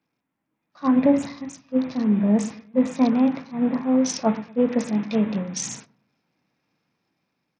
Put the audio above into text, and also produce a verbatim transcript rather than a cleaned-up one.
Congress has two chambers, the Senate and the House of Representatives.